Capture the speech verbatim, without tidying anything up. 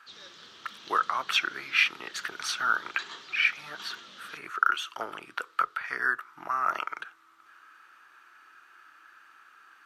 Where observation is concerned, chance favors only the prepared mind.